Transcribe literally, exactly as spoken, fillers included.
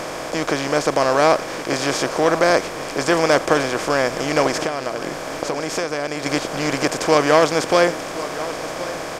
because you messed up on a route, is just your quarterback. It's different when that person's your friend and you know he's counting on you. So when he says, hey, I need to get you to get to twelve yards in this play,